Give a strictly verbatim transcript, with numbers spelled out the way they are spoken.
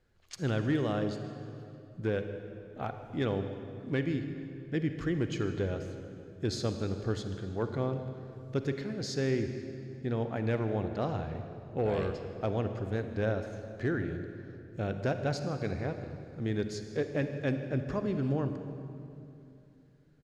And I realized that, I, you know, maybe, maybe premature death is something a person can work on, but to kind of say, you know, I never want to die, or right. I want to prevent death, period, uh, that, that's not going to happen. I mean, it's, and, and, and probably even more important,